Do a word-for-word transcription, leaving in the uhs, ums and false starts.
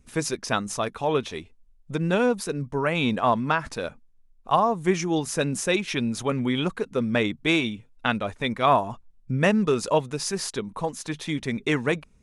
physics and psychology. The nerves and brain are matter. Our visual sensations when we look at them may be, and I think are, members of the system constituting irregular